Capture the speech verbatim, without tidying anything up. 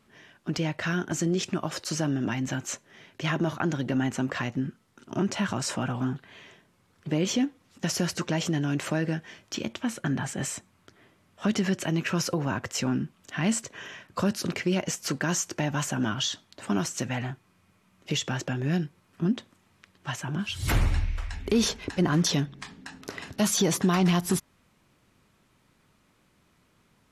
und D R K sind nicht nur oft zusammen im Einsatz. Wir haben auch andere Gemeinsamkeiten und Herausforderungen. Welche? Das hörst du gleich in der neuen Folge, die etwas anders ist. Heute wird's eine Crossover-Aktion. Heißt, Kreuz und Quer ist zu Gast bei Wassermarsch von Ostseewelle. Viel Spaß beim Hören und Wassermarsch. Ich bin Antje. Das hier ist mein Herzens...